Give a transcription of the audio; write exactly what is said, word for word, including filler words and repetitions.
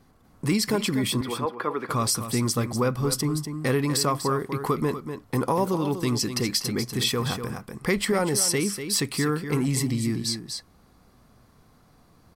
These contributions will help cover the cost of things like web hosting, editing software, equipment, and all the little things it takes to make this show happen. Patreon is safe, secure, and easy to use.